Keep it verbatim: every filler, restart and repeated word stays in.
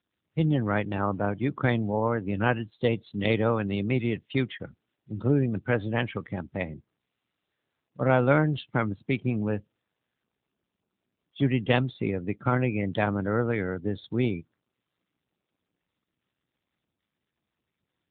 opinion right now about Ukraine war, the United States, NATO, and the immediate future, including the presidential campaign. What I learned from speaking with Judy Dempsey of the Carnegie Endowment earlier this week